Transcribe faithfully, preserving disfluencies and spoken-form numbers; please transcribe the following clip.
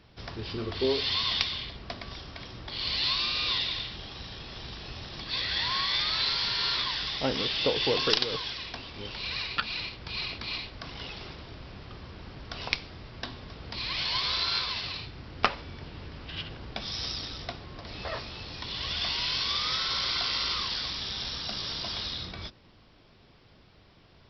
Position number four. I think the stops work pretty well. Yeah.